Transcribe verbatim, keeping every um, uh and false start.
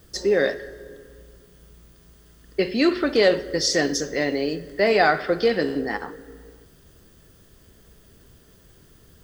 Spirit. If you forgive the sins of any, they are forgiven them.